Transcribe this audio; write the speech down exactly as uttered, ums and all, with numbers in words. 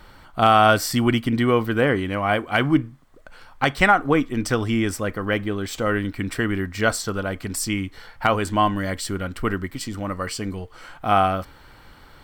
uh, see what he can do over there. You know, I, I would, I cannot wait until he is like a regular starting contributor, just so that I can see how his mom reacts to it on Twitter, because she's one of our single, uh,